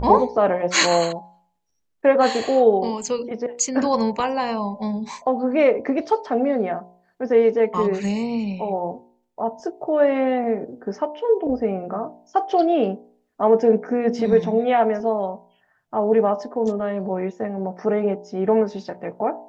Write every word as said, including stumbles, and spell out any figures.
어? 도둑살을 했어. 그래가지고 어, 저, 이제 진도가 너무 빨라요. 어. 어 그게 그게 첫 장면이야. 그래서 이제 아, 그 그래. 어 아츠코의 그 사촌 동생인가? 사촌이 아무튼 그 집을 음. 정리하면서 아 우리 마츠코 누나의 뭐 일생은 뭐 불행했지 이러면서 시작될걸?